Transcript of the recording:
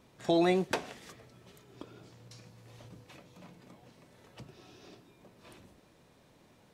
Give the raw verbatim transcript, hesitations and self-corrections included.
pulling.